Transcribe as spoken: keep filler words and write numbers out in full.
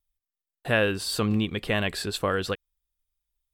has some neat mechanics as far as like